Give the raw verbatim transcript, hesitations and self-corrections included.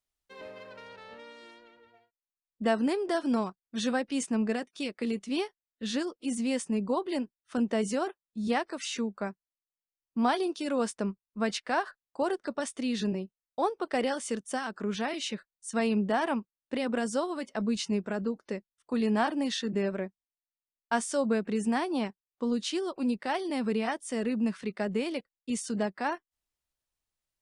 Давным-давно в живописном городке Калитве жил известный гоблин-фантазер Яков Щука. Маленький ростом, в очках, коротко постриженный, он покорял сердца окружающих своим даром преобразовывать обычные продукты в кулинарные шедевры. Особое признание получила уникальная вариация рыбных фрикаделек из судака